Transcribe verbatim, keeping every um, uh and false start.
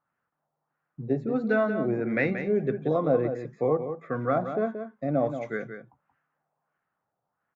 This was done with a major diplomatic support from Russia and Austria.